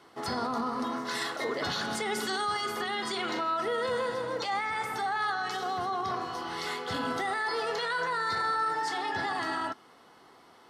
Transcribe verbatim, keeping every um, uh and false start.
더 오래 버틸 수 있을지 모르겠어요. 기다리면 언젠가